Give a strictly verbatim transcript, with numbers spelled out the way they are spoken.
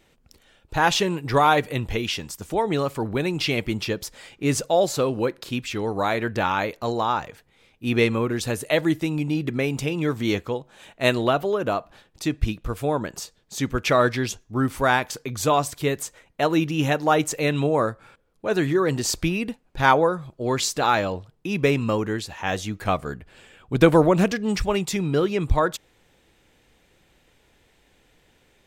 Passion, drive, and patience. The formula for winning championships is also what keeps your ride or die alive. eBay Motors has everything you need to maintain your vehicle and level it up to peak performance. Superchargers, roof racks, exhaust kits, L E D headlights, and more. Whether you're into speed, power, or style, eBay Motors has you covered. With over one hundred twenty-two million parts,